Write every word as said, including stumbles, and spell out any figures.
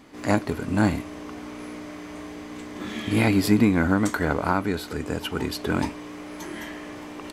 active at night. Yeah, he's eating a hermit crab. Obviously, that's what he's doing.